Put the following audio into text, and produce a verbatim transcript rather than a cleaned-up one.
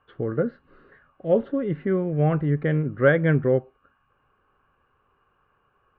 folders. Also, if you want, you can drag and drop